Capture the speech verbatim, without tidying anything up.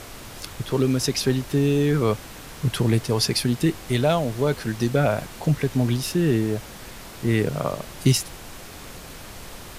autour de l'homosexualité, euh, autour de l'hétérosexualité. Et là, on voit que le débat a complètement glissé et, et, euh, et